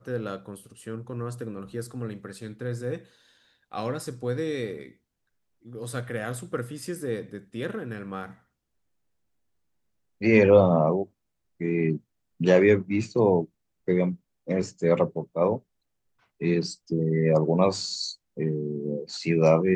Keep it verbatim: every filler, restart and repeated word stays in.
de la construcción con nuevas tecnologías como la impresión tres D, ahora se puede, o sea, crear superficies de, de tierra en el mar. Sí, era algo que ya había visto, que habían este, reportado este, algunas eh, ciudades